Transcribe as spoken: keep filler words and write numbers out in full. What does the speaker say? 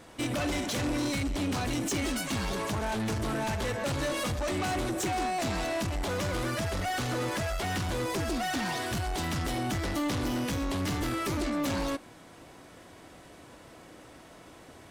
गली खेमी एंटी मारिछे पड़ा लोकर आगे तोते सफाई मारिछे